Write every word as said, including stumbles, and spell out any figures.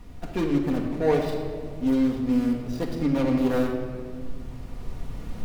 You can, of course, use the sixty millimeter